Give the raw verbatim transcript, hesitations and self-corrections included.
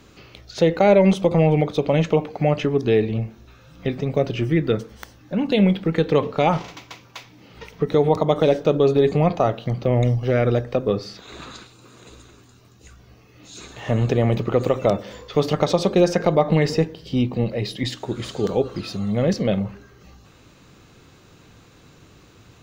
Seikara é um dos Pokémon do meu oponente pelo Pokémon ativo dele. Ele tem quanto de vida? Eu não tenho muito por que trocar, porque eu vou acabar com a Electabuzz dele com um ataque, então já era Electabuzz. Eu não teria muito por que eu trocar. Se fosse trocar só se eu quisesse acabar com esse aqui, com é, Skullop, se não me engano é esse mesmo.